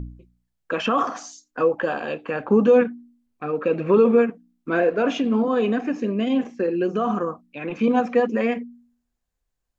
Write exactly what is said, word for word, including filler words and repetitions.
كشخص او ككودر او كديفلوبر ما يقدرش ان هو ينافس الناس اللي ظاهره. يعني في ناس كده تلاقيها